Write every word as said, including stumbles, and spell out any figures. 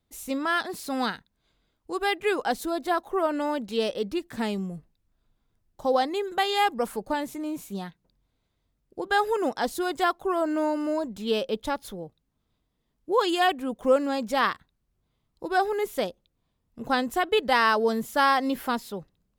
sima nson a wobɛduru asuogya koro no deɛ edi kan mu. Kɔ w'anim bɛyɛ borɔfo kwansin nsia. Wobɛhunu asuogya koro no mu deɛ etwa toɔ. Woyɛ aduru kuro no agya a, wobɛhunu sɛ nkwanta bi da wo nsa nifa so.